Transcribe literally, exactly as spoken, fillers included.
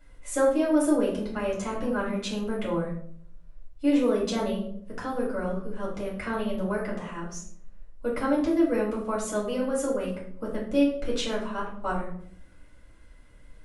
Sylvia was awakened by a tapping on her chamber door. Usually Jenny, the color girl who helped Aunt Connie in the work of the house, would come into the room before Sylvia was awake with a big pitcher of hot water.